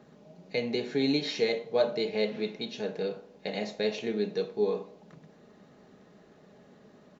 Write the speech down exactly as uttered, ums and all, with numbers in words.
and they freely shared what they had with each other and especially with the poor